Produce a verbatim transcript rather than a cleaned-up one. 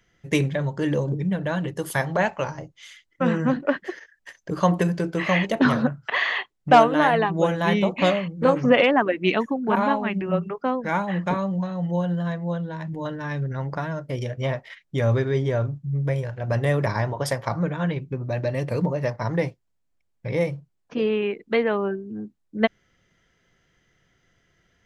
tìm ra một cái lỗ điểm nào đó để tôi phản bác lại. Ừ, tôi không tôi tôi tôi không có chấp nhận mua Tóm lại online, là mua bởi online vì tốt hơn gốc không. rễ là bởi vì ông không muốn ra ngoài đường Không, đúng không? không, không, không, mua online, mua online, mua online mình không có đâu. Bây giờ nha, giờ bây bây giờ bây giờ là bà nêu đại một cái sản phẩm nào đó đi, bà, bà nêu thử một cái sản phẩm đi, nghĩ đi. Thì bây giờ